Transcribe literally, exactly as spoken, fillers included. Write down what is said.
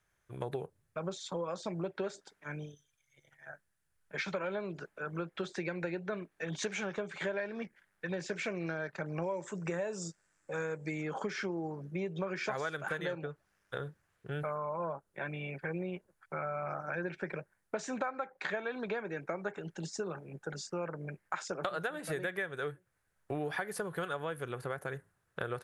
الموضوع. لا بس هو اصلا بلوت تويست يعني. شاتر ايلاند بلوت تويست جامده جدا. انسبشن كان في خيال علمي، لان انسبشن كان هو المفروض جهاز آه، بيخشوا بيه دماغ الشخص عوالم في تانية احلامه. وكده. اه. اه مم. اه يعني فاهمني، فهي دي الفكره. بس انت عندك خيال علمي جامد يعني، انت عندك انترستيلر. انترستيلر من احسن اه الافلام ده اللي اتفرجت ماشي، ده عليه. جامد قوي. وحاجه شبه كمان افايفر، لو تابعت عليه، يعني لو